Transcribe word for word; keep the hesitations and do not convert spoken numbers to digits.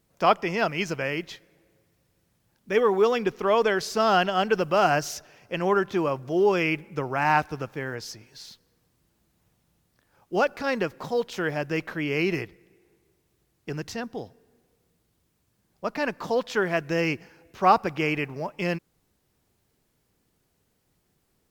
Talk to him, he's of age. They were willing to throw their son under the bus in order to avoid the wrath of the Pharisees. What kind of culture had they created in the temple? What kind of culture had they propagated in